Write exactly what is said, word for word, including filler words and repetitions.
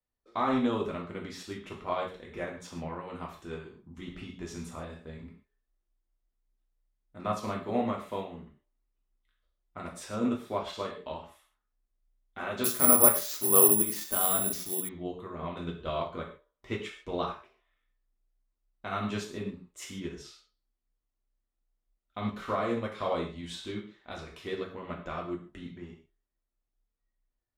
I know that I'm going to be sleep deprived again tomorrow and have to repeat this entire thing. And that's when I go on my phone and I turn the flashlight off and I just kind of like slowly stand and slowly walk around in the dark, like pitch black. And I'm just in tears. I'm crying like how I used to as a kid, like when my dad would beat me.